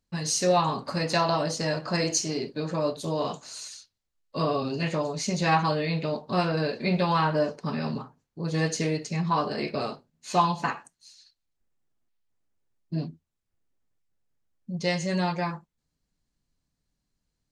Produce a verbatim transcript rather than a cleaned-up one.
很希望可以交到一些可以一起，比如说做呃那种兴趣爱好的运动呃运动啊的朋友嘛，我觉得其实挺好的一个方法。嗯，你今天先到这儿。